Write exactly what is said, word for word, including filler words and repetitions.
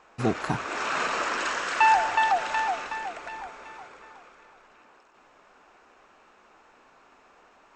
boca.